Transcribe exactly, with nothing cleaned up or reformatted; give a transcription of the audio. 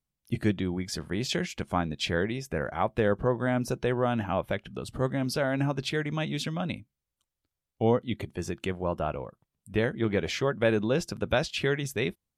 You could do weeks of research to find the charities that are out there, programs that they run, how effective those programs are, and how the charity might use your money. Or you could visit give well dot org. There, you'll get a short vetted list of the best charities they've